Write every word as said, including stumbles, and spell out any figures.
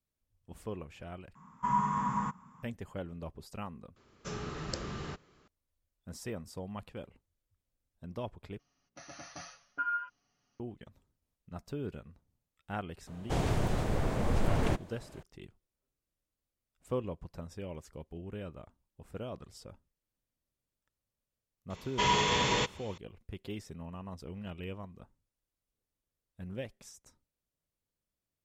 och full av kärlek. Tänk dig själv en dag på stranden. En sen sommarkväll. En dag på klipp. Skogen. Naturen är liksom livet och destruktiv. Full av potential att skapa oreda och förödelse. Naturen är en fågel, picka i sig någon annans unga levande. En växt